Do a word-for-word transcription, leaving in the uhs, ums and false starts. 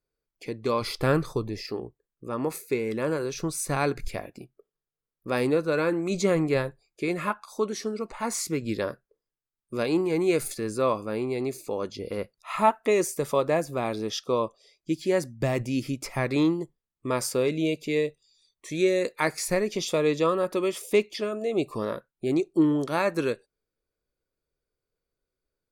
که داشتن خودشون و ما فعلا ازشون سلب کردیم و اینا دارن می جنگن که این حق خودشون رو پس بگیرن و این یعنی افتضاح و این یعنی فاجعه. حق استفاده از ورزشگاه یکی از بدیهی ترین مسائلیه که توی اکثر کشورهای جهان حتی بهش فکر هم نمی کنن. یعنی اونقدر